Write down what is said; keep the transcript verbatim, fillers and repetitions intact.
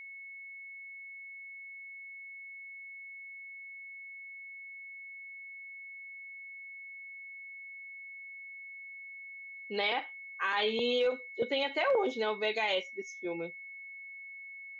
né? Aí eu, eu tenho até hoje, né, o V H S desse filme.